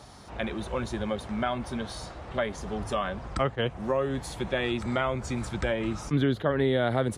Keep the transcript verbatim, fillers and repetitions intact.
and it was honestly the most mountainous place of all time. Okay. Roads for days, mountains for days. Hamza is currently uh, having